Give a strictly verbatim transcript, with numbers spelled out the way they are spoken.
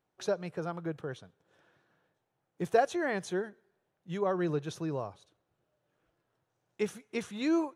accept me because I'm a good person. If that's your answer, you are religiously lost. If, if you